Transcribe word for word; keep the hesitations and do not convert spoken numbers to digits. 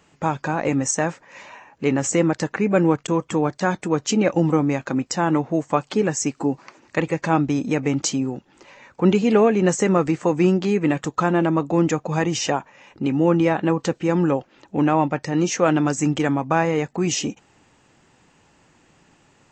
Paka M S F linasema takriban watoto watatu wa chini ya umri wa miaka mitano hufa kila siku katika kambi ya Bentiu. Kundi hilo linasema vifo vingi vinatokana na magonjwa kuharisha, nimonia na utapiamlo unaoambatanishwa na mazingira mabaya ya kuishi.